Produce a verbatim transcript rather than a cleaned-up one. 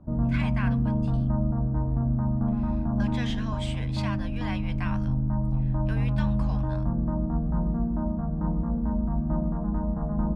太大的问题。而这时候雪下得越来越大了，由于洞口呢